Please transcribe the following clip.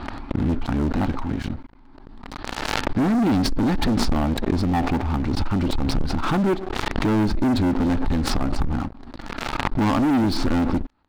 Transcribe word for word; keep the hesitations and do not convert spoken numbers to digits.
in the Euclid equation. Now that means the left-hand side is a multiple of hundreds. one hundred times something. So one hundred goes into the left-hand side somehow. Well, I'm going to use uh, the